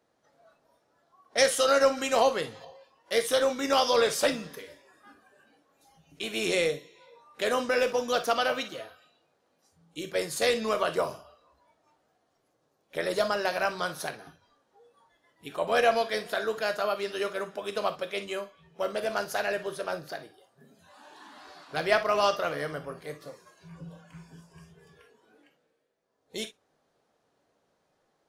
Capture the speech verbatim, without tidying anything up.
Eso no era un vino joven, eso era un vino adolescente. Y dije, ¿qué nombre le pongo a esta maravilla? Y pensé en Nueva York, que le llaman la Gran Manzana. Y como éramos que en San Lucas estaba viendo yo que era un poquito más pequeño, pues en vez de manzana le puse manzanilla. La había probado otra vez, hombre, porque esto... Y